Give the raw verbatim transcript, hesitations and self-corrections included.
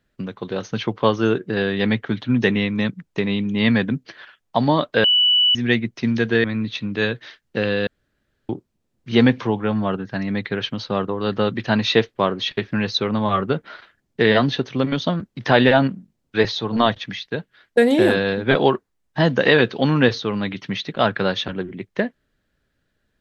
aklımda kalıyor. Aslında çok fazla e, yemek kültürünü deneyimle, deneyimleyemedim. Ama e, İzmir'e gittiğimde de yemenin içinde e, bir yemek programı vardı. Bir tane yemek yarışması vardı. Orada da bir tane şef vardı. Şefin restoranı vardı. E, yanlış hatırlamıyorsam İtalyan restoranı açmıştı. E, Deneyim. ve or He, da- evet, onun restoranına gitmiştik arkadaşlarla birlikte.